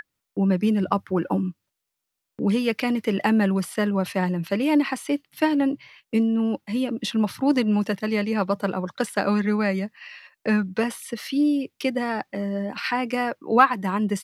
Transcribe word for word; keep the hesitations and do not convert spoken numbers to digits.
وما بين الأب والأم، وهي كانت الأمل والسلوى فعلًا. فليه أنا حسيت فعلًا إنه هي مش المفروض المتتالية ليها بطل أو القصة أو الرواية، آآ بس في كده آآ حاجة وعد عند